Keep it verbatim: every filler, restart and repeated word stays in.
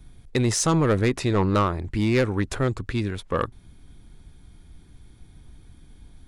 In the summer of eighteen oh nine, Pierre returned to Petersburg.